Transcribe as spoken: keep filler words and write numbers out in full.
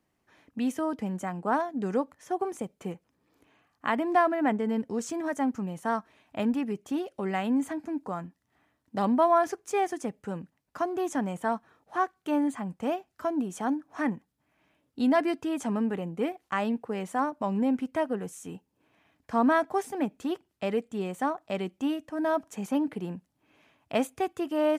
미소 된장과 누룩 소금 세트, 아름다움을 만드는 우신 화장품에서 앤디뷰티 온라인 상품권, 넘버원 숙취해소 제품 컨디션에서 확 깬 상태 컨디션 환, 이너뷰티 전문 브랜드 아임코에서 먹는 비타글로시, 더마 코스메틱 에르띠에서 에르띠 톤업 재생크림, 에스테틱의